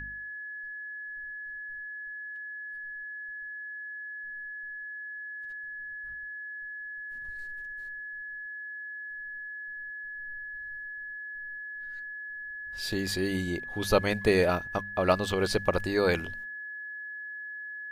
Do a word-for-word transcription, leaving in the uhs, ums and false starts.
Sí, sí, y justamente a- a- hablando sobre ese partido del,